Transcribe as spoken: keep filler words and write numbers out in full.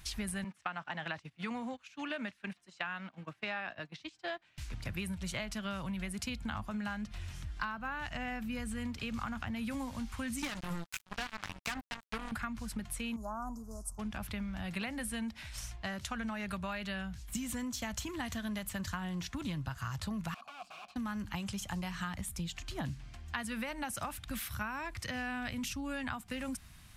Wir sind zwar noch eine relativ junge Hochschule mit fünfzig Jahren ungefähr äh, Geschichte. Es gibt ja wesentlich ältere Universitäten auch im Land. Aber äh, wir sind eben auch noch eine junge und pulsierende Hochschule. Ein ganz, ganz jungen Campus mit zehn Jahren, die wir jetzt rund auf dem äh, Gelände sind. Äh, tolle neue Gebäude. Sie sind ja Teamleiterin der zentralen Studienberatung. Warum sollte man eigentlich an der H S D studieren? Also wir werden das oft gefragt äh, in Schulen, auf Bildungs